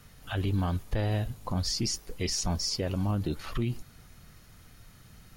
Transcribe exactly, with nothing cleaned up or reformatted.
Alimentaire consiste essentiellement de fruits.